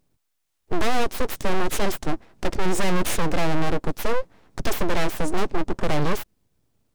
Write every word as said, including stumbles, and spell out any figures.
Да и отсутствие начальства, так нельзя лучше играла на руку тем, кто собирался знатно покоролевствовать.